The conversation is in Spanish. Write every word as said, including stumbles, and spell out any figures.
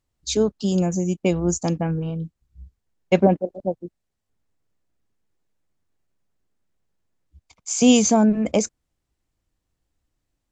Chucky, no sé si te gustan también. De pronto los has visto. Sí, son, es,